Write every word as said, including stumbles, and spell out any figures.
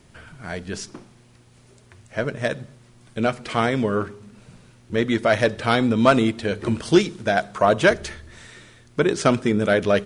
I just haven't had enough time, or maybe if I had time, the money to complete that project. But it's something that I'd like